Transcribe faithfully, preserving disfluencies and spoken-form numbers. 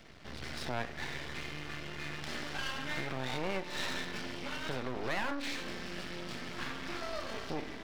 Sai. Go ahead. Put a little lounge.